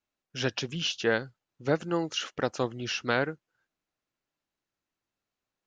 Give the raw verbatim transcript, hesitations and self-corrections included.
"Rzeczywiście, wewnątrz w pracowni Szmer